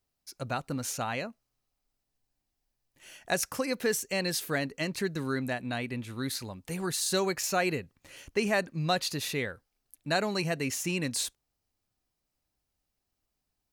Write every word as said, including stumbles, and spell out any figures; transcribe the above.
about the Messiah? As Cleopas and his friend entered the room that night in Jerusalem, they were so excited. They had much to share. Not only had they seen and spoken